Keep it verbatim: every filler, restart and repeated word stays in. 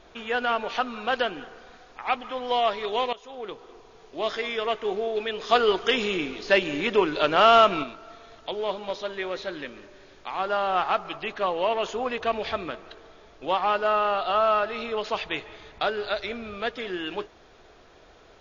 نبينا محمدا عبد الله ورسوله وخيرته من خلقه سيد الأنام. اللهم صل وسلم على عبدك ورسولك محمد وعلى آله وصحبه الأئمة المتقين.